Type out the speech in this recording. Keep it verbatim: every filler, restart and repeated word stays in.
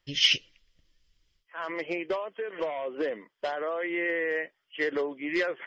چی؟ تمهیدات لازم برای جلوگیری از